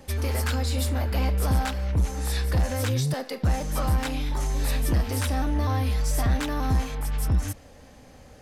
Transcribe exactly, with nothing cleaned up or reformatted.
Ты так хочешь мой get love, говоришь, что ты bad boy, но ты со мной, со мной.